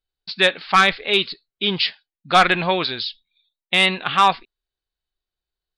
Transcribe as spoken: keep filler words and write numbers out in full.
that five eighths inch garden hoses and half